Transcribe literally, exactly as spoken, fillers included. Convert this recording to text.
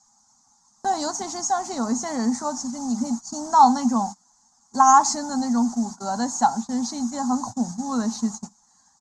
对，尤其是像是有一些人说，其实你可以听到那种拉伸的那种骨骼的响声，是一件很恐怖的事情。